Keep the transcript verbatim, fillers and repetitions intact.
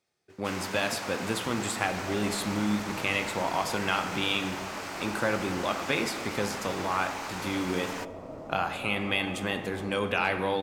one's best, but this one just had really smooth mechanics while also not being incredibly luck-based, because it's a lot to do with uh, hand management. There's no die roll.